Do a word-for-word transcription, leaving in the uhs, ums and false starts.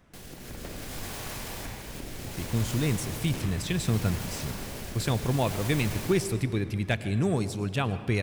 Di consulenze, fitness, ce ne sono tantissime. Possiamo promuovere ovviamente questo tipo di attività che noi svolgiamo per